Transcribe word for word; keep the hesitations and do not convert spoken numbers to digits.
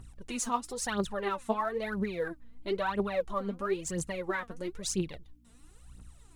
but these hostile sounds were now far in their rear and died away upon the breeze as they rapidly proceeded.